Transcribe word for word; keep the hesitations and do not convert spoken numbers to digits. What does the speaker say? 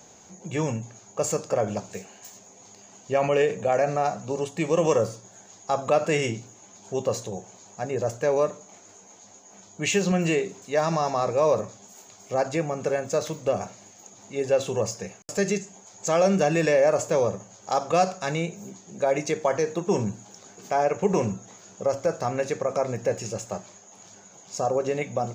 घेऊन कसरत करावी लागते. यामुळे गाड्यांना दुरुस्तीबरोबरच अपघातही होत असतो आणि रस्त्यावर विशेष म्हणजे या महामार्गावर राज्यमंत्र्यांचासुद्धा ये जा सुरू असते. रस्त्याची चाळण झालेल्या या रस्त्यावर अपघात आणि गाडीचे पाटे तुटून टायर फुटून रस्त्यात थांबण्याचे प्रकार नित्याचीच असतात. सार्वजनिक बांध